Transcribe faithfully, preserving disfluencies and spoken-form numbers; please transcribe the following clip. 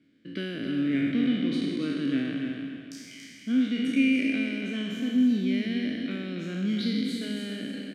jak to postupujete dál? No, vždycky zásadní je zaměřit se